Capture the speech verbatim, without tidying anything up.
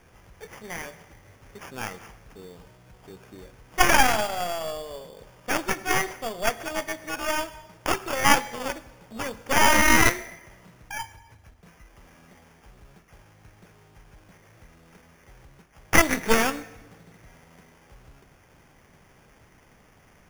It's nice. It's nice to to see it. So, thank you friends for watching this video. If you liked it, you can Telegram,